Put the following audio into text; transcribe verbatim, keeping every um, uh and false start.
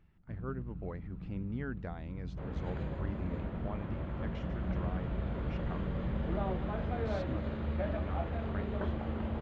I heard of a boy who came near dying as the result of breathing in a quantity of extra dry English commonly smothered grapes.